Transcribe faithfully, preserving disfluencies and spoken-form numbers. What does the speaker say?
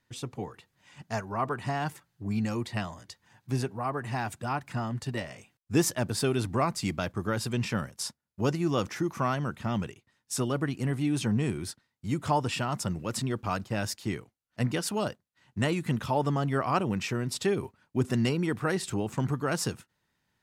support. At Robert Half, we know talent. Visit robert half dot com today. This episode is brought to you by Progressive Insurance. Whether you love true crime or comedy, celebrity interviews or news, you call the shots on what's in your podcast queue. And guess what? Now you can call them on your auto insurance too with the Name Your Price tool from Progressive.